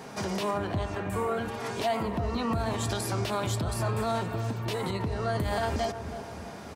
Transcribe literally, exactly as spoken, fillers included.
Боль, это боль, я не понимаю, что со мной, что со мной. Люди говорят,